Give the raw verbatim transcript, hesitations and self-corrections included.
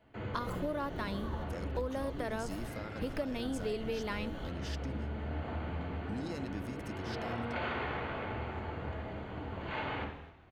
आखोरा ताईं ओलह तरफ़ हिकु नई रेलवे लाइन।